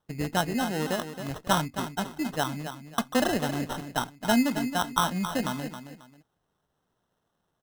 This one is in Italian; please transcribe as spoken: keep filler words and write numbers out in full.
Segretari di lavoro, mercanti, artigiani accorrevano in città, dando vita a un fenomeno.